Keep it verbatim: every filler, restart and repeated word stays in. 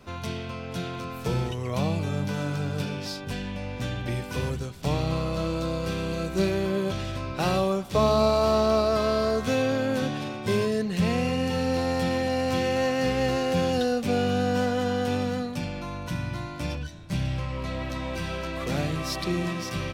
For all of us, before the Father, our Father in heaven, Christ is